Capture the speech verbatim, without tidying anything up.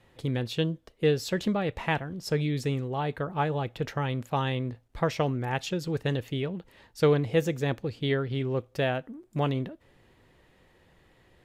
he mentioned is searching by a pattern, so using like or I like to try and find partial matches within a field. So in his example here, he looked at wanting to